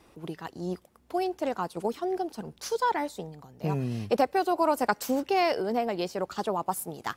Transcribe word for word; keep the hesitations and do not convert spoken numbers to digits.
우리가 이 포인트를 가지고 현금처럼 투자를 할 수 있는 건데요. 음. 대표적으로 제가 두 개의 은행을 예시로 가져와 봤습니다.